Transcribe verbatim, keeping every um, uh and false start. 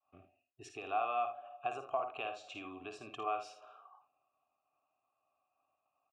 इसके अलावा as a podcast you listen to us